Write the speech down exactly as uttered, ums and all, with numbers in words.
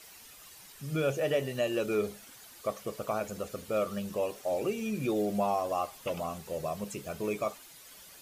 Myös edellinen levy kaksituhattakahdeksantoista Burning Gold oli jumalattoman kova, mutta sitten tuli